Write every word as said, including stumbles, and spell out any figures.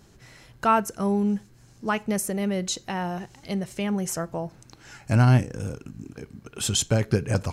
God's own likeness and image uh, in the family circle. And I uh, suspect that at the